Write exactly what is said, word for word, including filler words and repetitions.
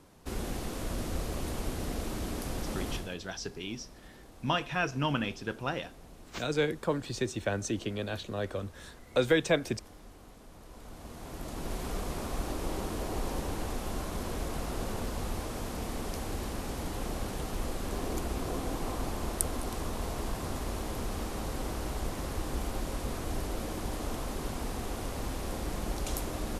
For each of those recipes, Mike has nominated a player. As a Coventry City fan seeking a national icon, I was very tempted.